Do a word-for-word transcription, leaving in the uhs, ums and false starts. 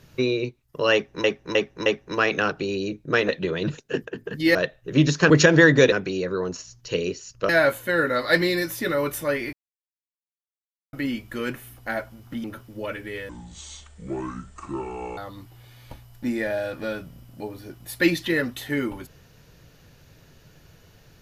be like make make make might not be might not doing. Yeah. But if you just kind of, which I'm very good at, not be everyone's taste. But yeah, fair enough. I mean, it's, you know, it's like it can be good at being what it is. Like uh... um, the uh, the what was it? Space Jam two.